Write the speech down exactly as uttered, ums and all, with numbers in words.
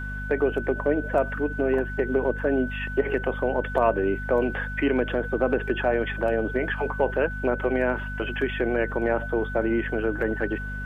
tego, że do końca trudno jest jakby ocenić, jakie to są odpady i stąd firmy często zabezpieczają się, dając większą kwotę, natomiast rzeczywiście my jako miasto ustaliliśmy, że w granicach gdzieś